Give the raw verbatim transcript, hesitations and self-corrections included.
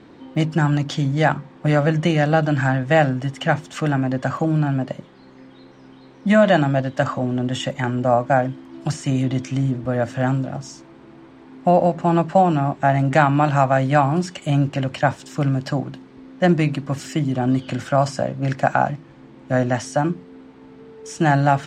Mitt namn är Kia och jag vill dela den här väldigt kraftfulla meditationen med dig. Gör denna meditation under tjugoett dagar och se hur ditt liv börjar förändras. Ho'oponopono är en gammal hawaiiansk enkel och kraftfull metod. Den bygger på fyra nyckelfraser, vilka är: jag är ledsen, snälla